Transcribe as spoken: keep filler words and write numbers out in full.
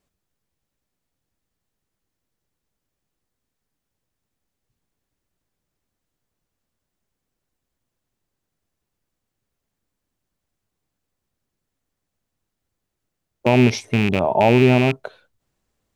Tam üstünde al yanak.